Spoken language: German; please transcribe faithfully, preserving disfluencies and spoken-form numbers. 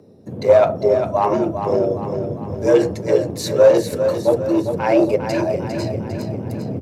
Der Ovambo wird in zwölf Gruppen eingeteilt.